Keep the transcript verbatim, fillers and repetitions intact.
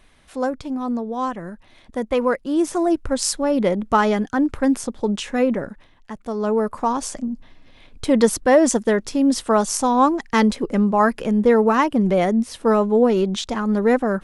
floating on the water that they were easily persuaded by an unprincipled trader at the lower crossing to dispose of their teams for a song and to embark in their wagon beds for a voyage down the river.